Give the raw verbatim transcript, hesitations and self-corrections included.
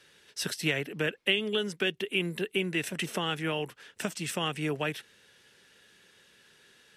sixty-eight. But England's bid to end, end their fifty-five-year-old, fifty-five-year wait